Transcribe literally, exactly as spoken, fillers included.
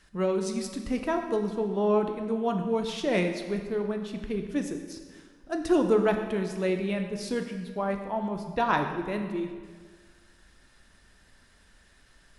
Rose used to take out the little lord in the one-horse chaise with her when she paid visits, until the rector's lady and the surgeon's wife almost died with envy.